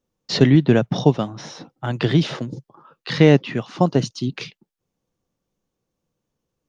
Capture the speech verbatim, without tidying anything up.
Celui de la province, un griffon, créature fantastique